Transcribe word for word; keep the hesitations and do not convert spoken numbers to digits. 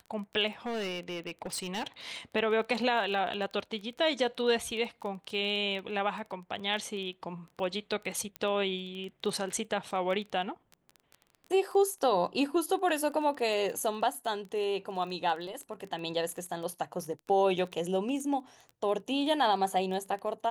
complejo de, de, de cocinar, pero veo que es la, la, la tortillita y ya tú decides con qué la vas a acompañar, si con pollito, quesito y tu salsita favorita, ¿no? Sí, justo. Y justo por eso como que son bastante como amigables, porque también ya ves que están los tacos de pollo, que es lo mismo, tortilla, nada más ahí no está cortada